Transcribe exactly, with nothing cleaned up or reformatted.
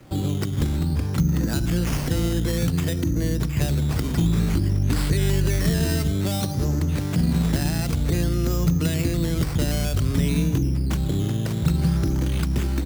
And I just say their technicalities, you say their problems, that in the blame inside of me.